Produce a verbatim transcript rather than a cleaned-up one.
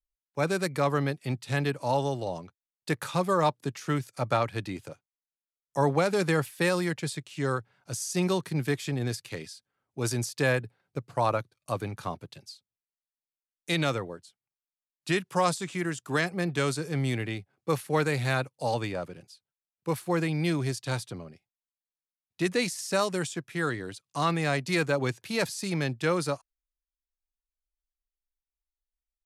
whether the government intended all along to cover up the truth about Haditha, or whether their failure to secure a single conviction in this case was instead the product of incompetence. In other words, did prosecutors grant Mendoza immunity before they had all the evidence, before they knew his testimony? Did they sell their superiors on the idea that with P F C Mendoza